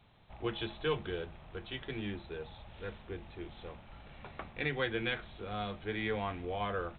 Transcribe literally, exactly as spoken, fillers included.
which is still good, but you can use this. That's good too. So anyway, the next uh, video on water